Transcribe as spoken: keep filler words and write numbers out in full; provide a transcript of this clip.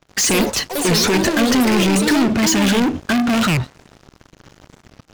sept. Elle souhaite interroger tous les passagers un par un.